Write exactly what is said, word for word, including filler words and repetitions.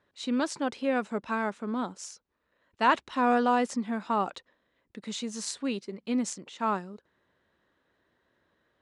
She must not hear of her power from us. That power lies in her heart, because she is a sweet and innocent child.